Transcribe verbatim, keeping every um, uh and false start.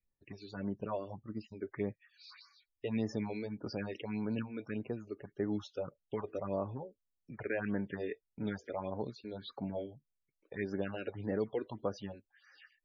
que eso sea mi trabajo, porque siento que en ese momento, o sea, en el, que- en el momento en el que haces lo que te gusta por trabajo, realmente no es trabajo, sino es como, es ganar dinero por tu pasión.